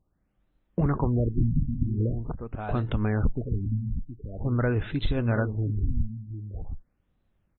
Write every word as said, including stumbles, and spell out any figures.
Una convergenza totale quanto mai oscura sembra difficile da raggiungere.